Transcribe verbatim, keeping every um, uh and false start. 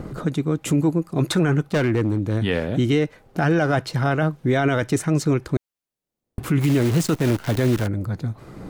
커지고 중국은 엄청난 흑자를 냈는데 예. 이게 달러가치 하락, 위안화가치 상승을 통해 불균형이 해소되는 과정이라는 거죠.